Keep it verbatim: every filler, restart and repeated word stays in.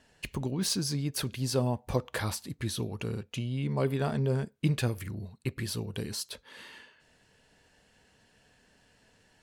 Ich begrüße Sie zu dieser Podcast-Episode, die mal wieder eine Interview-Episode ist.